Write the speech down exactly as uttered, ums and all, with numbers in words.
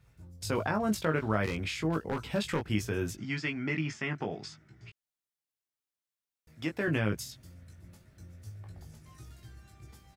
So Alan started writing short orchestral pieces using MIDI samples. Get their notes.